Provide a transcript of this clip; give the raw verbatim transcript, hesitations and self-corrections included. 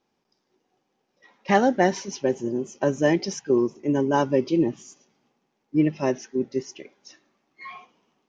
Calabasas residents are zoned to schools in the La Virgenes Unified School District.